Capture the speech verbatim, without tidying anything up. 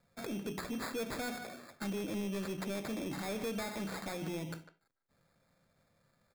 in Betriebswirtschaft an den Universitäten in Heidelberg und Freiburg.